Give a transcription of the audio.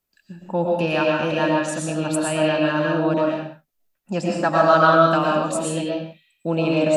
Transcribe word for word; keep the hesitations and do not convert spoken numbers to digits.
kokea elämässä, millaista elämää luoda. Ja sitten tavallaan antautua sille universumille